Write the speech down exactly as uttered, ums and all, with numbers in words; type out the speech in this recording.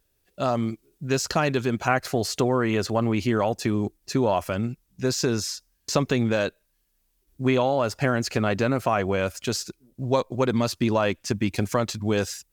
um, this kind of impactful story is one we hear all too too often. This is something that we all as parents can identify with, just what, what it must be like to be confronted with